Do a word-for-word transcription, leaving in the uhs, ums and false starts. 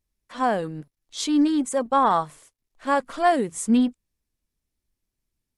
home. She needs a bath. Her clothes need